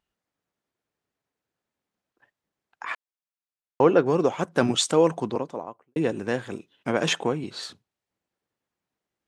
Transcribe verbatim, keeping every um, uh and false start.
هاقول لك برضه حتى مستوى القدرات العقلية اللي داخل ما بقاش كويس.